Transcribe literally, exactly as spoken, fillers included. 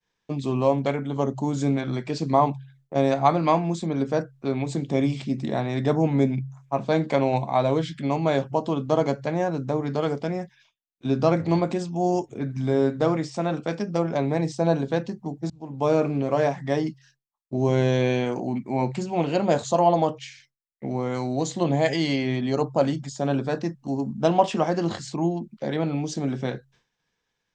ألونزو اللي هو مدرب ليفركوزن اللي كسب معاهم، يعني عامل معاهم الموسم اللي فات موسم تاريخي، يعني جابهم من حرفيا كانوا على وشك ان هم يهبطوا للدرجة التانية، للدوري درجة تانية، لدرجة ان هم كسبوا الدوري السنة اللي فاتت، الدوري الألماني السنة اللي فاتت، وكسبوا البايرن رايح جاي و... و... وكسبوا من غير ما يخسروا ولا ماتش، و- ووصلوا نهائي اليوروبا ليج السنة اللي فاتت، وده الماتش الوحيد اللي خسروه تقريبا الموسم اللي فات.